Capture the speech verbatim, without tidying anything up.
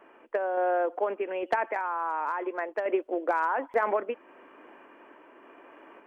continuitatea alimentării cu gaz. Am vorbit